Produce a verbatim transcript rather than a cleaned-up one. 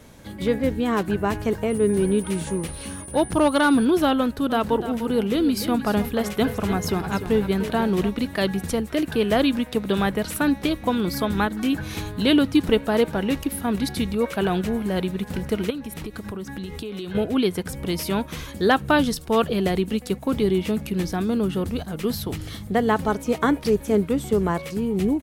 Je vais bien, Habiba. Quel est le menu du jour? Au programme, nous allons tout d'abord ouvrir l'émission par un flash d'information. Après viendra nos rubriques habituelles telles que la rubrique hebdomadaire santé, comme nous sommes mardi, les lotis préparés par l'équipe femme du studio Kalangu, la rubrique culture linguistique pour expliquer les mots ou les expressions, la page sport et la rubrique éco des régions qui nous amène aujourd'hui à Dosso. Dans la partie entretien de ce mardi, nous